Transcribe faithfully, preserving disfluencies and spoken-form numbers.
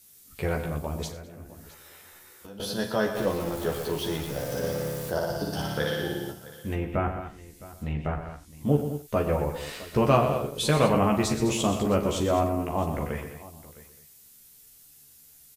kerääntyvä pointti. Jos ne kaikki ongelmat johtuu siitä, että käytetään Facebookia. Niinpä, niinpä. Mutta joo. Tuota, seuraavanahan Disney Plussaan tulee tosiaan Andori.